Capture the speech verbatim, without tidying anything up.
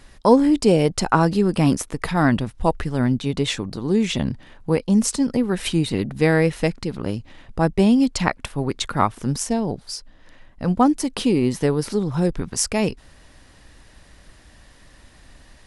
All who dared to argue against the current of popular and judicial delusion were instantly refuted very effectively by being attacked for witchcraft themselves, and once accused there was little hope of escape.